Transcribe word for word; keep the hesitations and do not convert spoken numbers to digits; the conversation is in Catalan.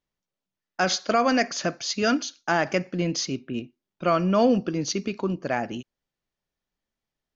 Es troben excepcions a aquest principi, però no un principi contrari.